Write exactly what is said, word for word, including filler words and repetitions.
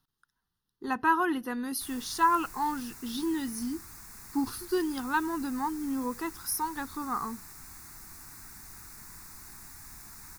La parole est à Monsieur Charles-Ange Ginesy, pour soutenir l'amendement numéro quatre cent quatre-vingt-un.